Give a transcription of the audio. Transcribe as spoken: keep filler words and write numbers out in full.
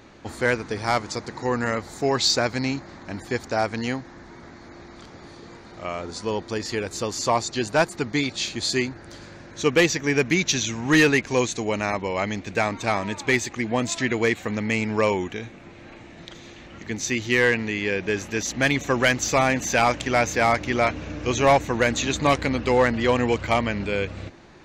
fair that they have. It's at the corner of four seventy and Fifth Avenue. Uh, this little place here that sells sausages. That's the beach, you see. So basically the beach is really close to Wanabo, I mean to downtown. It's basically one street away from the main road. You can see here in the uh, there's this many for rent signs, se alquila, se alquila. Those are all for rent. You just knock on the door and the owner will come and uh,